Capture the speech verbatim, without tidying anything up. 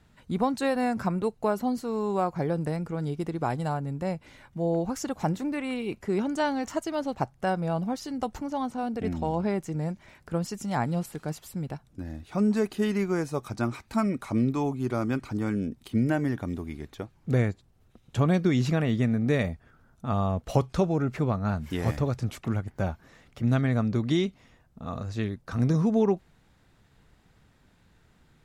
이번 주에는 감독과 선수와 관련된 그런 얘기들이 많이 나왔는데 뭐 확실히 관중들이 그 현장을 찾으면서 봤다면 훨씬 더 풍성한 사연들이 음. 더해지는 그런 시즌이 아니었을까 싶습니다. 네, 현재 K리그에서 가장 핫한 감독이라면 단연 김남일 감독이겠죠? 네, 전에도 이 시간에 얘기했는데 어, 버터볼을 표방한 예. 버터 같은 축구를 하겠다. 김남일 감독이 어, 사실 강등 후보로